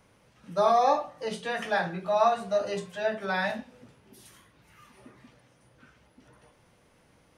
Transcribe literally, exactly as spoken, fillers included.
the straight line, because the straight line